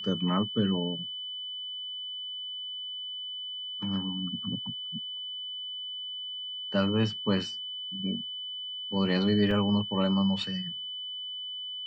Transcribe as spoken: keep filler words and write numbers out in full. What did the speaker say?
maternal, pero um, tal vez pues podrías vivir algunos problemas, no sé,